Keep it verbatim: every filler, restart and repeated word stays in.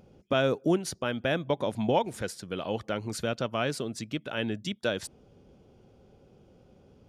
bei uns beim Bam Bock auf Morgen Festival auch dankenswerterweise und sie gibt eine Deep Dive